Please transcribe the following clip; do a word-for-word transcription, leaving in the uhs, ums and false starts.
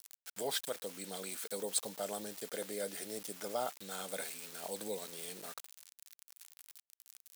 Vo štvrtok by mali v Európskom parlamente prebiehať hneď dva návrhy na odvolanie